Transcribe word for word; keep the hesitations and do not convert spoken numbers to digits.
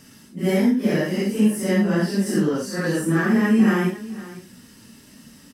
Then get a fifteen cent bunch of tulips for just nine ninety-nine.